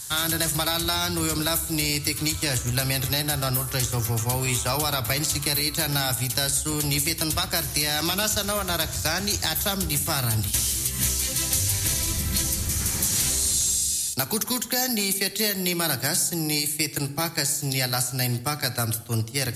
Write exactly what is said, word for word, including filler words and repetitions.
Andra Malala no eo amin'ny lafiny teknika Jules Miandrinay nanao izao vaovao izao arabaintsika rehetra na vita soa ny fetin'ny bakary dia manasanao anaraka izany hatramin'ny farany. Nakotrokotroka ny fiatrehan'ny Malagasy ny fetin'ny paka sy ny alasinain'ny paka tamin'ny fotoan'ity